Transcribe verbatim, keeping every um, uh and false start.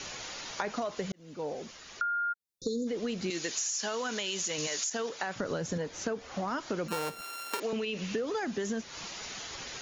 I call it the hidden gold. Thing that we do that's so amazing, it's so effortless, and it's so profitable. When we build our business